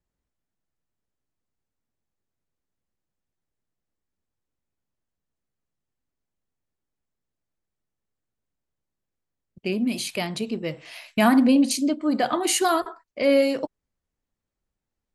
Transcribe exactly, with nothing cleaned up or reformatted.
Değil mi? İşkence gibi. Yani benim için de buydu ama şu an e,